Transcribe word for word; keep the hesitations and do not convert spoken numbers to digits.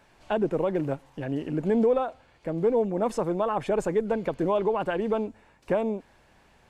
ادت الراجل ده. يعني الاثنين دول كان بينهم منافسه في الملعب شرسه جدا. كابتن وائل جمعه تقريبا كان